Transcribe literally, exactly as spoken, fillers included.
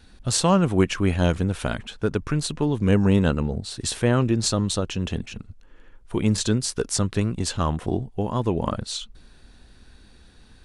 a sign of which we have in the fact that the principle of memory in animals is found in some such intention, for instance that something is harmful or otherwise.